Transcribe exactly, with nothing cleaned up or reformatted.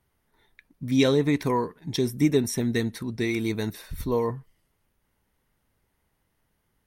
The elevator just didn't send them to the eleventh floor.